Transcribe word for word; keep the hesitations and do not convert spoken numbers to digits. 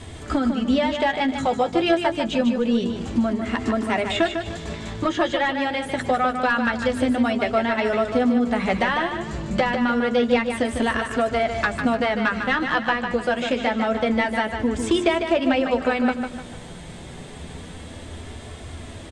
کاندیدیش در انتخابات ریاست جمهوری منصرف شد. مشاجره میان استخبارات و مجلس نمایندگان ایالات متحده در مورد یک سلسله اسناد محرم و گزارش در مورد نظرپرسی در کریمه اوکراین